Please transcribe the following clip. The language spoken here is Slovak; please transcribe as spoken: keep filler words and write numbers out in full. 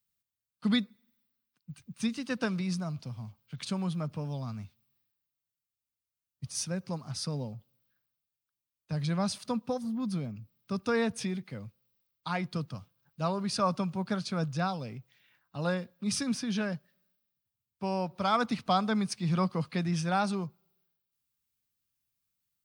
Akoby cítite ten význam toho, že k čomu sme povolaní? Byť svetlom a solou. Takže vás v tom povzbudzujem. Toto je cirkev. Aj toto. Dalo by sa o tom pokračovať ďalej, ale myslím si, že po práve tých pandemických rokoch, kedy zrazu